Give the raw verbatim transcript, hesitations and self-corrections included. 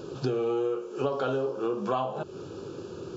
the low color brown.